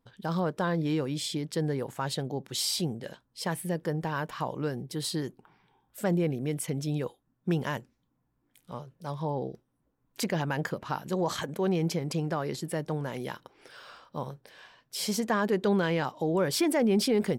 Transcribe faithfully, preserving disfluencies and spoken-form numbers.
然后当然也有一些真的有发生过不幸的，下次再跟大家讨论，就是饭店里面曾经有命案啊，然后这个还蛮可怕的，就我很多年前听到，也是在东南亚哦。其实大家对东南亚偶尔，现在年轻人可